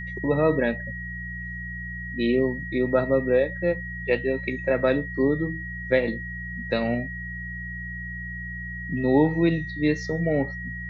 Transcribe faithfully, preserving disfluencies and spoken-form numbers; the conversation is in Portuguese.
o Barba Branca. E o, e o Barba Branca já deu aquele trabalho todo velho. Então, novo ele devia ser um monstro.